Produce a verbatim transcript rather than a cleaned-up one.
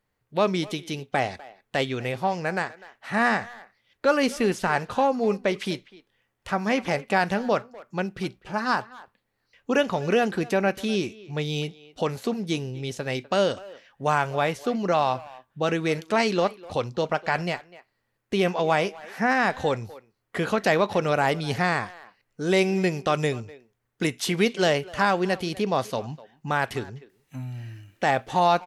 ว่ามีจริงๆแปดแต่อยู่ในห้องนั้นน่ะห้าก็เลยสื่อสารข้อมูลไปผิดทำให้แผนการทั้งหมดมันผิดพลาดเรื่องของเรื่องคือเจ้าหน้าที่มีพลซุ่มยิงมีสไนเปอร์วางไว้ซุ่มรอบริเวณใกล้รถขนตัวประกันเนี่ยเตรียมเอาไว้ห้าคนคือเข้าใจว่าคนร้ายมีห้าเล็งหนึ่งต่อหนึ่งปลิดชีวิตเลยถ้าวินาทีที่เหมาะสมมาถึงแต่พอ